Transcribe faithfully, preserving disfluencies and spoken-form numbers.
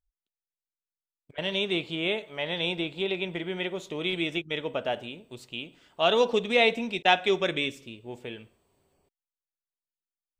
मैंने नहीं देखी है, मैंने नहीं देखी है, लेकिन फिर भी मेरे को स्टोरी बेसिक मेरे को पता थी उसकी। और वो खुद भी आई थिंक किताब के ऊपर बेस्ड थी वो फिल्म।